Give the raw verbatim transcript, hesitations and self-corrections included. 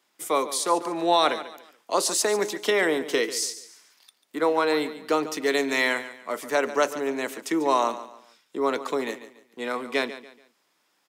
folks, soap and water. Also, same with your carrying case. You don't want any gunk to get in there, or if you've had a breath mint in there for too long, you want to clean it. You know, again,